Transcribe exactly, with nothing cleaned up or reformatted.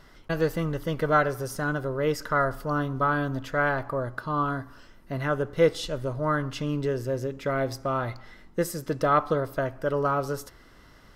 Another thing to think about is the sound of a race car flying by on the track, or a car, and how the pitch of the horn changes as it drives by. This is the Doppler effect that allows us to